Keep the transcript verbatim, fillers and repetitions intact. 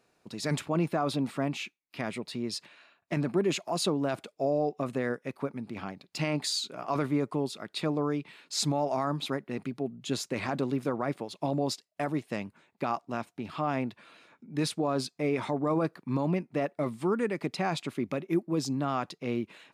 and twenty thousand French casualties. And the British also left all of their equipment behind. Tanks, uh, other vehicles, artillery, small arms, right? People just, they had to leave their rifles. Almost everything got left behind. This was a heroic moment that averted a catastrophe, but it was not a